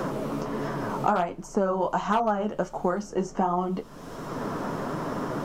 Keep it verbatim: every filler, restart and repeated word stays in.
Alright, so a halide, of course, is found